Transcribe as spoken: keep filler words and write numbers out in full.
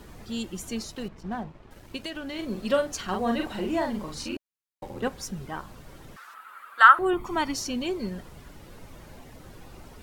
있을 수도 있지만 이때로는 이런 자원을 관리하는 것이 어렵습니다. 라훌 쿠마르 씨는